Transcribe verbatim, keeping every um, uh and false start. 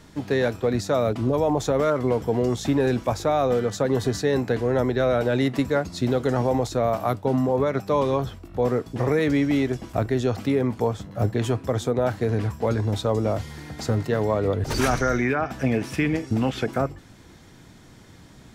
actualizada. No vamos a verlo como un cine del pasado, de los años sesenta, con una mirada analítica, sino que nos vamos a, a conmover todos por revivir aquellos tiempos, aquellos personajes de los cuales nos habla Santiago Álvarez. La realidad en el cine no se capta.